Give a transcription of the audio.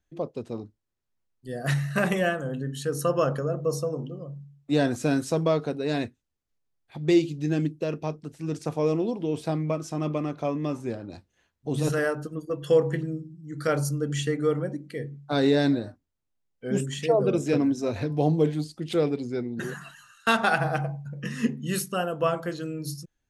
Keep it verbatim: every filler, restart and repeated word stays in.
patlatalım. Ya, yani öyle bir şey sabaha kadar basalım değil mi? Yani sen sabaha kadar yani belki dinamitler patlatılırsa falan olur da o sen ba- sana bana kalmaz yani. O Biz zaten hayatımızda torpilin yukarısında bir şey görmedik ki. ha yani Öyle bir uskuçu şey de var alırız tabii. yanımıza. Bombacı uskuçu alırız yanımıza. Yüz tane bankacının üstünde.